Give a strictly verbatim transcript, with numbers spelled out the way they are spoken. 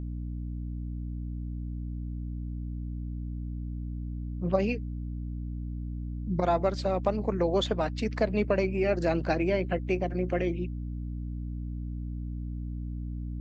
वही, बराबर से अपन को लोगों से बातचीत करनी पड़ेगी यार, जानकारियां इकट्ठी करनी पड़ेगी।